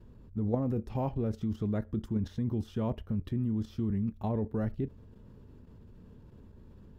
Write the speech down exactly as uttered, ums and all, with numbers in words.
The one at the top lets you select between single shot, continuous shooting, auto bracket,